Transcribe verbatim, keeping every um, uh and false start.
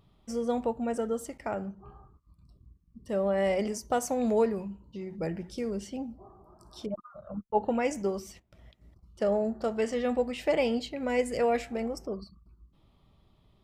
Eles usam um pouco mais adocicado. Então, é, eles passam um molho de barbecue, assim, que é um pouco mais doce. Então, talvez seja um pouco diferente, mas eu acho bem gostoso.